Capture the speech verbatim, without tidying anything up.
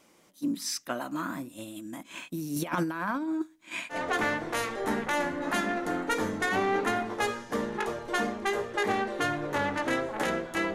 Takým zklamáním. Jana.